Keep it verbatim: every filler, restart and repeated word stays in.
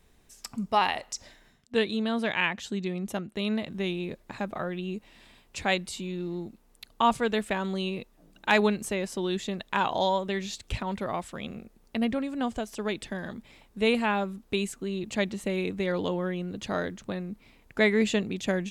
But the emails are actually doing something. They have already tried to offer their family, I wouldn't say a solution at all. They're just counter offering. And I don't even know if that's the right term. They have basically tried to say they are lowering the charge when Gregory shouldn't be charged